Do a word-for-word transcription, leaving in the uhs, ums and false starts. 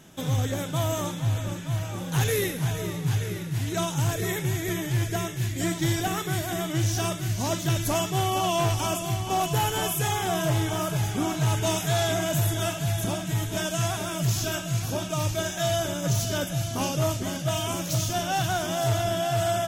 يا ما علي يا علي میدم میگیرم امشب حاجتامو از مادر زیبان رو لبا اسم تو میدرخشه خدا به عشقت ما رو میبخشه